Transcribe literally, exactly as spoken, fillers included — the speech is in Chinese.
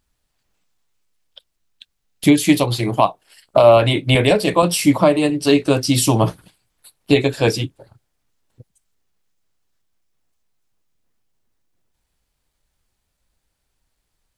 就去中心化。呃，你你有了解过区块链这个技术吗？这个科技？